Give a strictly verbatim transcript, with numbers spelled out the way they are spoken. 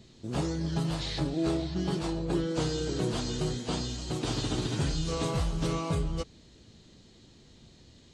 When you show me the way.